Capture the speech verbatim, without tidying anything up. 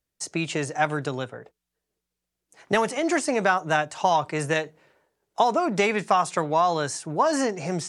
speeches ever delivered. Now, what's interesting about that talk is that although David Foster Wallace wasn't himself